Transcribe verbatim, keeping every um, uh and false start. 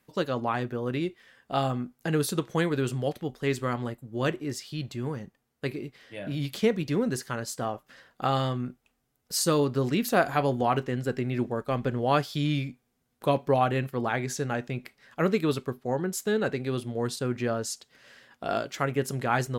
look like a liability. Um, and it was to the point where there was multiple plays where I'm like, what is he doing? Like, yeah. you can't be doing this kind of stuff. Um, so the Leafs have a lot of things that they need to work on. Benoit, he got brought in for Lagesson. I think, I don't think it was a performance thing. I think it was more so just uh, trying to get some guys in the